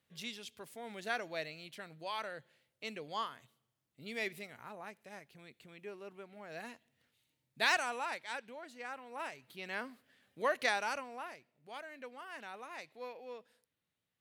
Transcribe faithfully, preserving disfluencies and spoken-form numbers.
Jesus performed was at a wedding. He turned water into wine. And you may be thinking, I like that. Can we, can we do a little bit more of that? That I like. Outdoorsy, I don't like, you know. Workout, I don't like. Water into wine, I like. Well, well,